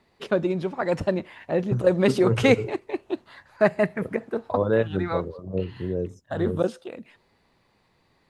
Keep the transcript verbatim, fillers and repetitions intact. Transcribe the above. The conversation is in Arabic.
ما تيجي نشوف حاجة تانية. قالت لي طيب ماشي اوكي. يعني بجد هو الحوار كان لازم غريب قوي، طبعا، لازم لازم غريب لازم. فشخ يعني.